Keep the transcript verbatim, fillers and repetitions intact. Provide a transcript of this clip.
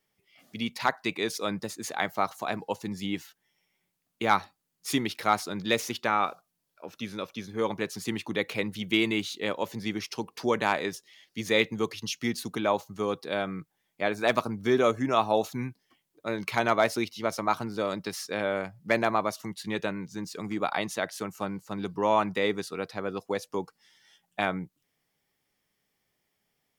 wie die Taktik ist und das ist einfach vor allem offensiv, ja, ziemlich krass und lässt sich da auf diesen, auf diesen höheren Plätzen ziemlich gut erkennen, wie wenig äh, offensive Struktur da ist, wie selten wirklich ein Spielzug gelaufen wird. Ähm, ja, das ist einfach ein wilder Hühnerhaufen und keiner weiß so richtig, was er machen soll und das, äh, wenn da mal was funktioniert, dann sind es irgendwie über Einzelaktionen von, von LeBron, Davis oder teilweise auch Westbrook. Ähm,